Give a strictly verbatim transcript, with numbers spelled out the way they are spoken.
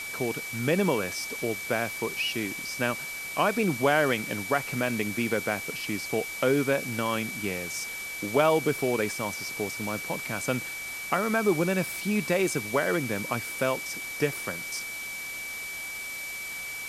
called Minimalist or Barefoot shoes. Now, I've been wearing and recommending Vivo Barefoot shoes for over nine years, well before they started supporting my podcast. And I remember within a few days of wearing them, I felt different.